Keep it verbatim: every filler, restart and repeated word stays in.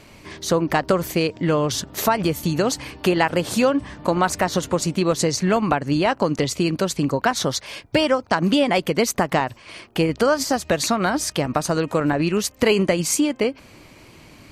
Son catorce los fallecidos, que la región con más casos positivos es Lombardía, con trescientos cinco casos. Pero también hay que destacar que de todas esas personas que han pasado el coronavirus, treinta y siete